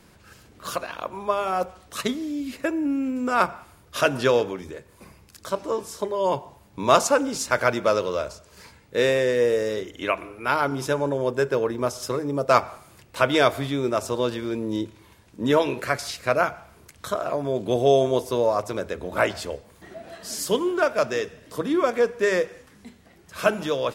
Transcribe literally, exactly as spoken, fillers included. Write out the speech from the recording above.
これはまあ大変な繁盛ぶりで、かとそのまさに盛り場でございます。えー、いろんな見せ物も出ております。それにまた旅が不自由なその自分に日本各地からもうご宝物を集めてご開帳、その中でとりわけて繁盛を